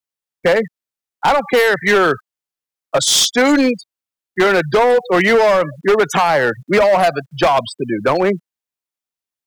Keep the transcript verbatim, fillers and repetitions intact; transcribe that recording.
Okay? I don't care if you're a student, you're an adult, or you are, you're retired. We all have jobs to do, don't we?